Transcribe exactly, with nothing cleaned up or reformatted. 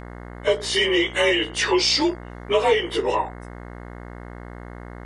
Ad tini ay tettḥussu neɣ ay n-tebɣa.